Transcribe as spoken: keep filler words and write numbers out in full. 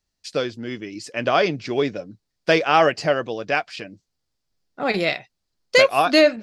those movies and I enjoy them. They are a terrible adaptation. Oh yeah, they're I, they're,